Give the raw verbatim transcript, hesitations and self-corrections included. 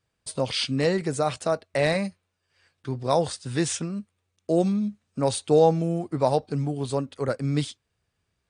noch schnell gesagt hat, ey, du brauchst Wissen, um Nostormu überhaupt in Murusond oder in mich